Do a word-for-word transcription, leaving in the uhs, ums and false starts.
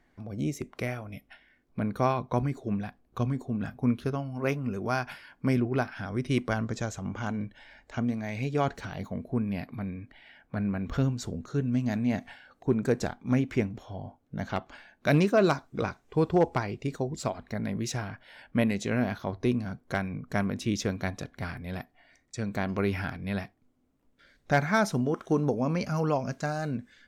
กว่ายี่สิบแก้วเนี่ยมันก็ก็ไม่คุ้มละก็ไม่คุ้มละคุณจะต้องเร่งหรือว่าไม่รู้ละหาวิธีการประชาสัมพันธ์ทำยังไงให้ยอดขายของคุณเนี่ยมันมันมันเพิ่มสูงขึ้นไม่งั้นเนี่ยคุณก็จะไม่เพียงพอนะครับอันนี้ก็หลักหลักทั่วๆไปที่เขาสอนกันในวิชา Managerial Accounting ครับการการบัญชีเชิงการจัดการนี่แหละเชิงการบริหารนี่แหละแต่ถ้าสมมุติคุณบอกว่าไม่เอาหรอกอาจารย์